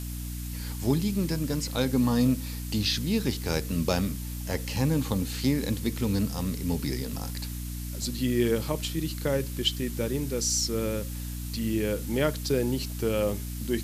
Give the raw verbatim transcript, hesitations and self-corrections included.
Wo liegen denn ganz allgemein die Schwierigkeiten beim Erkennen von Fehlentwicklungen am Immobilienmarkt? Also die Hauptschwierigkeit besteht darin, dass äh, die Märkte nicht äh, durch